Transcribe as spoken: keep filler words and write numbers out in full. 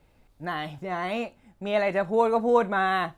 ไหนไหนมีอะไรจะพูดก็พูดมา